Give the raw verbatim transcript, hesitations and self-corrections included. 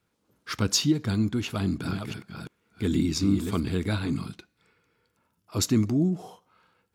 Spaziergang durch Weinberge, gelesen von Helga Heinold. Aus dem Buch